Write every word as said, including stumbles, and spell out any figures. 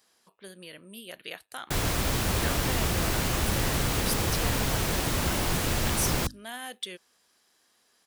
och bli mer medveten. När du